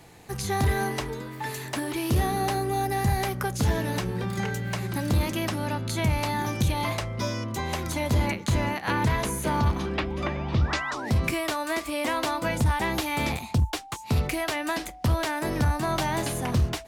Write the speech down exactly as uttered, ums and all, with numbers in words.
우리 영원할 것처럼 난 얘기 부럽지 않게 잘 될 줄 알았어. 그놈의 빌어먹을 사랑해 그 말만 듣고 나는 넘어갔어.